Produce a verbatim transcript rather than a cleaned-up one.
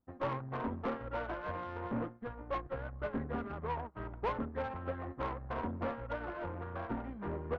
Siento que te he ganado porque tengo tus querer y no